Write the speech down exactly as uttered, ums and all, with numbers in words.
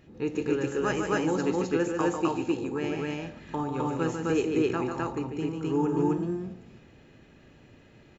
Ridiculous. What is the most ridiculous outfit you wear on your first date without updating Rune?